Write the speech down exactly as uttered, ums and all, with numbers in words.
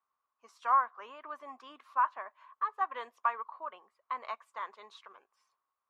Historically, it was indeed flatter, as evidenced by recordings and extant instruments.